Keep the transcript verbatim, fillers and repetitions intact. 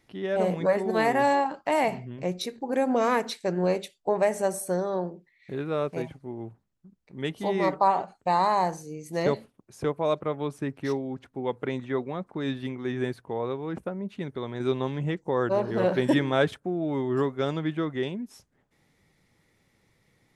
Que era É, mas não muito. era. É, Uhum. é tipo gramática, não é tipo conversação, Exato, aí, tipo, meio formar que pa- frases, se eu, né? se eu falar pra você que eu, tipo, aprendi alguma coisa de inglês na escola, eu vou estar mentindo, pelo menos eu não me recordo. Eu aprendi Aham. mais, tipo, jogando videogames